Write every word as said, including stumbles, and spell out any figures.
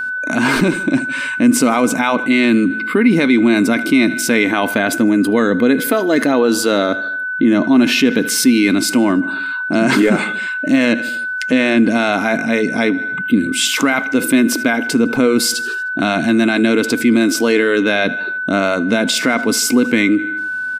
And so I was out in pretty heavy winds. I can't say how fast the winds were, but it felt like I was, uh, you know, on a ship at sea in a storm. Uh, yeah. and and uh, I, I, I, you know, strapped the fence back to the post. Uh, and then I noticed a few minutes later that uh, that strap was slipping.